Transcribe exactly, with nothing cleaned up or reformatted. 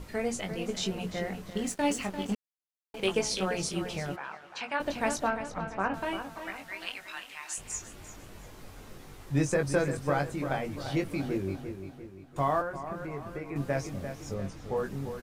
Curtis and David Shoemaker. These guys have the biggest stories you care about. Check out the Press Box on Spotify or wherever you get your podcasts. This episode is brought to you by Jiffy Lube. Cars can be a big investment, so it's important